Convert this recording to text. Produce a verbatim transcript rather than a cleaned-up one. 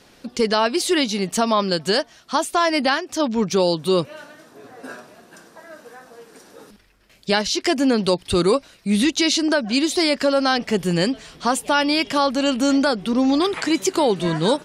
Tedavi sürecini tamamladı, hastaneden taburcu oldu. Yaşlı kadının doktoru yüz üç yaşında virüse yakalanan kadının hastaneye kaldırıldığında durumunun kritik olduğunu,